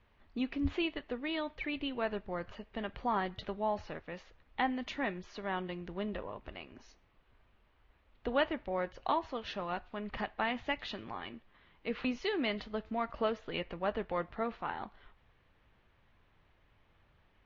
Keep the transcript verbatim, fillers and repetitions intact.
You can see that the real three D weatherboards have been applied to the wall surface and the trims surrounding the window openings. The weatherboards also show up when cut by a section line. If we zoom in to look more closely at the weatherboard profile,